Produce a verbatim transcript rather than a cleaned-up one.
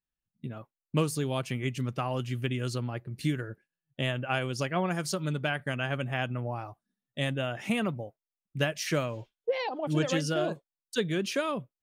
you know, mostly watching Age of Mythology videos on my computer. And I was like, I want to have something in the background I haven't had in a while. And uh, Hannibal, that show, yeah, I'm watching which it right is a, it's a good show.